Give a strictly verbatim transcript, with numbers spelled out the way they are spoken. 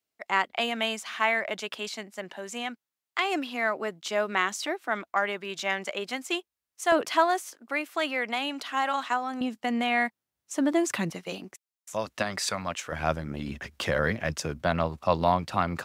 at A M A's Higher Education Symposium. I am here with Joe Master from R W Jones Agency. So tell us briefly your name, title, how long you've been there, some of those kinds of things. Well, thanks so much for having me, Carrie. It's been a, a long time